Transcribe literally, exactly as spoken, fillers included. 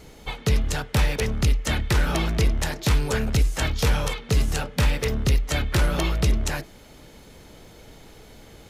Tita baby, tita girl, tita Jingwen, tita Joe, tita baby, tita girl, tita.